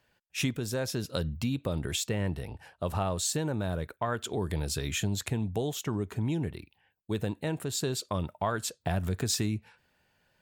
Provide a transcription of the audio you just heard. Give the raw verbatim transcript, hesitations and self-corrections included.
She possesses a deep understanding of how cinematic arts organizations can bolster a community with an emphasis on arts advocacy,